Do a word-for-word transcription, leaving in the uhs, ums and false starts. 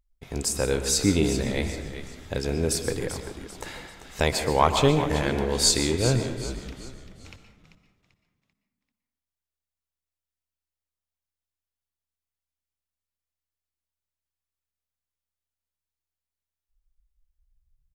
instead of C D N A, as in this video. Thanks for watching, and we'll see you then.